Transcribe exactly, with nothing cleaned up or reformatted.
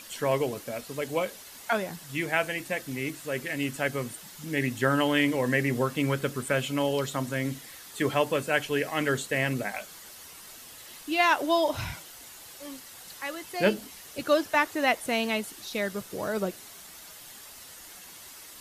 struggle with that. So like what, oh yeah. Do you have any techniques, like any type of maybe journaling or maybe working with a professional or something to help us actually understand that? Yeah, well, I would say That's, it goes back to that saying I shared before, like